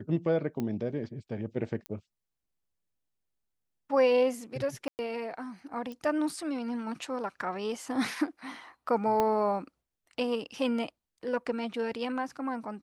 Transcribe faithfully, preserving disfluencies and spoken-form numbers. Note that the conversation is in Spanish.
¿Qué me puedes recomendar? Estaría perfecto. Pues, vieras que ah, ahorita no se me viene mucho a la cabeza como eh, gene- lo que me ayudaría más como a encontrar